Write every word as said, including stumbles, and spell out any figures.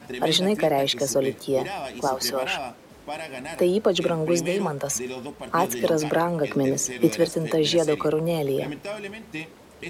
Ar žinai, ką reiškia solitie? Klausiu aš. Tai ypač brangus deimantas, atskiras brangakmenis, įtvirtintas žiedo karūnėlėje.